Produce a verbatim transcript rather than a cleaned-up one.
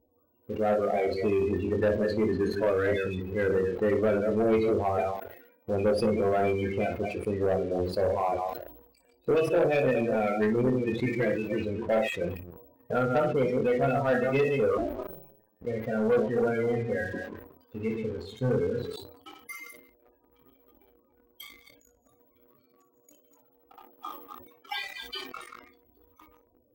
the driver I C, because you can definitely see the discoloration here. They, they run it way too hot. When those things are running, you can't put your finger on them, it's so hot. So let's go ahead and uh, remove the two transistors in question. Now in some cases, they're kind of hard to get to. You're going to kind of work your way in here to get to the screws.